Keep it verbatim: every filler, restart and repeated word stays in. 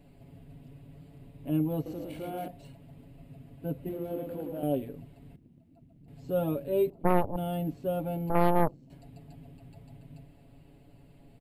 and we'll subtract the theoretical value. So eight point nine seven minus